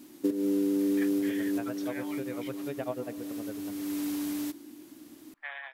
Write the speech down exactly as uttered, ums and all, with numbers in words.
অবশ্যই অবশ্যই যাওয়া লাগবে তোমাদের ওখানে।